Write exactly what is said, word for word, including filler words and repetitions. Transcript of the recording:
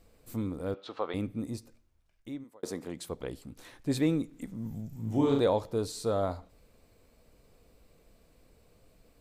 äh, zu verwenden, ist ebenfalls ein Kriegsverbrechen. Deswegen wurde auch das äh,